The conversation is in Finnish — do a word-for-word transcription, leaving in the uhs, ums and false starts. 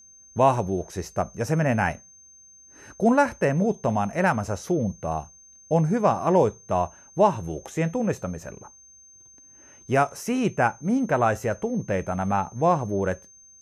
vahvuuksista, ja se menee näin. Kun lähtee muuttamaan elämänsä suuntaa, on hyvä aloittaa vahvuuksien tunnistamisella. Ja siitä, minkälaisia tunteita nämä vahvuudet